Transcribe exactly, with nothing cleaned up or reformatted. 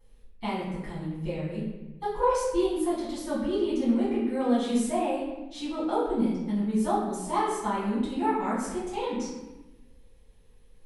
added the cunning fairy. "Of course, being such a disobedient and wicked girl as you say, she will open it, and the result will satisfy you to your heart's content."